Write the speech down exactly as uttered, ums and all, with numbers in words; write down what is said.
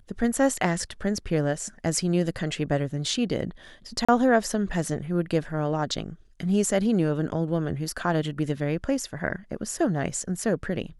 The princess asked Prince Peerless, as he knew the country better than she did, to tell her of some peasant who would give her a lodging, and he said he knew of an old woman whose cottage would be the very place for her. It was so nice and so pretty.